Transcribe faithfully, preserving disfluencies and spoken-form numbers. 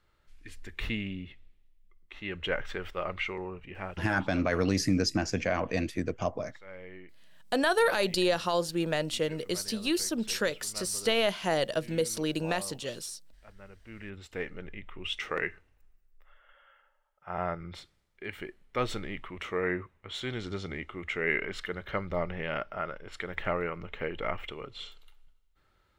is the key key objective that I'm sure all of you had. Happen by releasing this message out into the public. So, another idea Halsby mentioned is to use some tricks to stay ahead of misleading messages. And then a Boolean statement equals true. And if it doesn't equal true, as soon as it doesn't equal true, it's going to come down here and it's going to carry on the code afterwards.